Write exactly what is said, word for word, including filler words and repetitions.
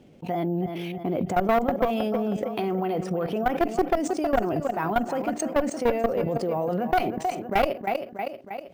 And, and it does all the things, and when it's working like it's supposed to, and when it's balanced like it's supposed to, it will do all of the things, right, right, right, right.